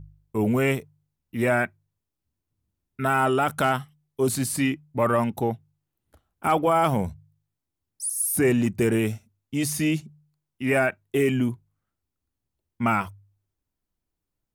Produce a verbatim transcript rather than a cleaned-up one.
onwe ya n'alaka osisi kpọrọ nkụ. Agwọ ahụ selitere isi ya elu ma